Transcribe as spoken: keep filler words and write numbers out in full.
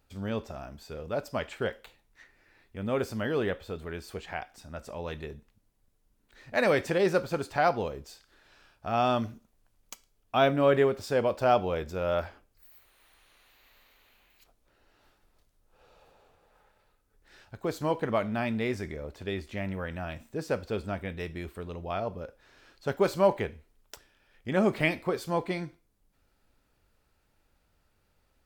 in real time. So that's my trick. You'll notice in my earlier episodes where I just switch hats, and that's all I did. Anyway, today's episode is tabloids. Um, I have no idea what to say about tabloids. Uh, I quit smoking about nine days ago. Today's January ninth. This episode's not going to debut for a little while, but so I quit smoking. You know who can't quit smoking?